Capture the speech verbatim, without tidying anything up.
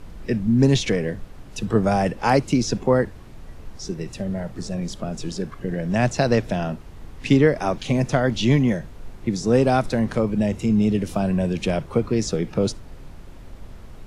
administrator to provide I T support. So they turned our presenting sponsor, ZipRecruiter, and that's how they found Peter Alcantar Junior He was laid off during COVID nineteen, needed to find another job quickly, so he posted